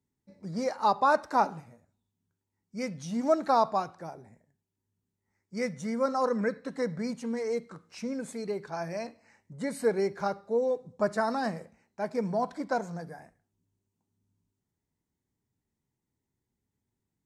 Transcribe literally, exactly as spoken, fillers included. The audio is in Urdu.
یہ آپات کال ہے، یہ جیون کا آپات کال ہے، یہ جیون اور مرت کے بیچ میں ایک چھین سی ریکھا ہے جس ریکھا کو بچانا ہے تاکہ موت کی طرف نہ جائیں۔